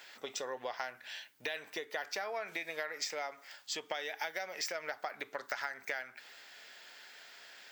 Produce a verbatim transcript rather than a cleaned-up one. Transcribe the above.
pencerobohan dan kekacauan di negara Islam supaya agama Islam dapat dipertahankan.